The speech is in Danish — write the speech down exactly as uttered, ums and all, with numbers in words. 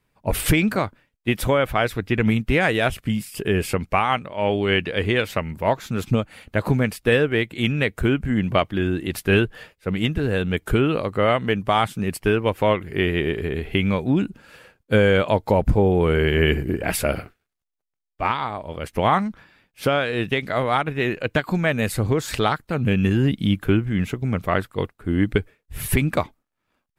Og finker, det tror jeg faktisk var det, der mente. Det har jeg spist øh, som barn, og øh, her som voksen og sådan noget. Der kunne man stadigvæk, inden at Kødbyen var blevet et sted, som intet havde med kød at gøre, men bare sådan et sted, hvor folk øh, hænger ud øh, og går på øh, altså bar og restaurant. Så øh, dengang var det det. Og der kunne man altså hos slagterne nede i Kødbyen, så kunne man faktisk godt købe finker.